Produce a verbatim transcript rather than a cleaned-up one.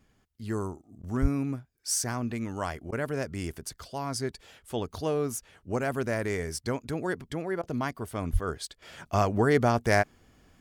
your room sounding right, whatever that be. If it's a closet full of clothes, whatever that is, don't don't worry don't worry about the microphone first. Uh, worry about that